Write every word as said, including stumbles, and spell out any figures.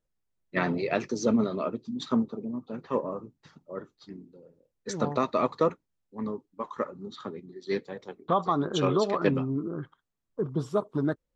يعني آلة الزمن أنا قريت النسخة المترجمة بتاعتها وقريت قريت استمتعت أكتر وأنا بقرأ النسخة الإنجليزية بتاعتها. طبعا اللغة بالظبط، لأنك